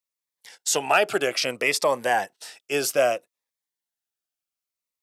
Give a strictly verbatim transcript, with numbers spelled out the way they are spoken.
So my prediction based on that is that